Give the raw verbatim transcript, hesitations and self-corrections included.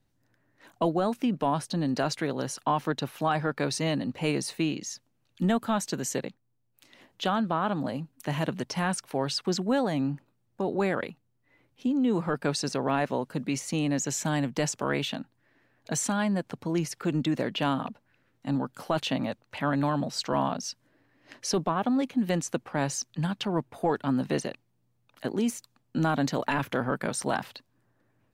A wealthy Boston industrialist offered to fly Hurkos in and pay his fees. No cost to the city. John Bottomley, the head of the task force, was willing, but wary. He knew Hurkos' arrival could be seen as a sign of desperation, a sign that the police couldn't do their job and were clutching at paranormal straws. So Bottomley convinced the press not to report on the visit, at least not until after Hurkos left.